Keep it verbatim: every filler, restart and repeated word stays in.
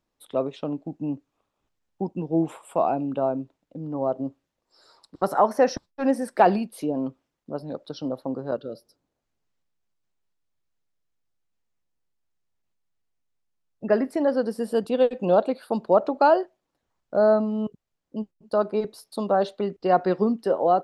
Das glaube ich schon einen guten, guten Ruf, vor allem da im, im Norden. Was auch sehr schön ist, ist Galizien. Ich weiß nicht, ob du schon davon gehört hast. Galizien, also das ist ja direkt nördlich von Portugal. Ähm, und da gibt es zum Beispiel der berühmte Ort